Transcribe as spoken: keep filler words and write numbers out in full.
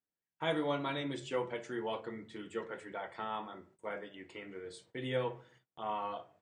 Hi everyone, my name is Joe Petrie. Welcome to joe petrie dot com. I'm glad that you came to this video. Uh,